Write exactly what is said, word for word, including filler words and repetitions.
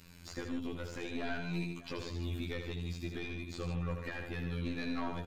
scaduto da sei anni, ciò significa che gli stipendi sono bloccati al duemilanove.